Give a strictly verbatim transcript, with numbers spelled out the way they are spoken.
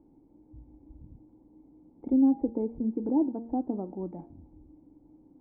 тринадцатое сентября двадцатого года